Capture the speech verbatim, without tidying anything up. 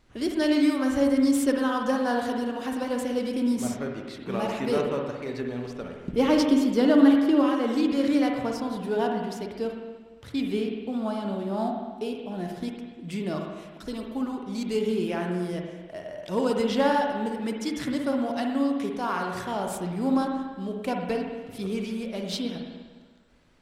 ضيفنا لليوم السيد أنيس بن عبد الله الخبير المحاسبة. أهلا وسهلا بك أنيس. مرحبا بك، شكرا على الاستضافة وتحية لجميع المستمعين. يعيشك سيدي. Alors نحكيو على libérer la croissance durable du secteur privé au Moyen-Orient et en Afrique du Nord. نقدر نقولوا libérer يعني هو ديجا من التيتر نفهموا أنه القطاع الخاص اليوم مكبل في هذه الجهة.